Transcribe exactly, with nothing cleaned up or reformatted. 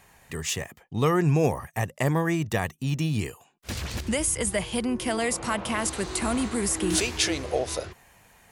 Learn more at emory dot e d u. This is the Hidden Killers podcast with Tony Bruschi, featuring author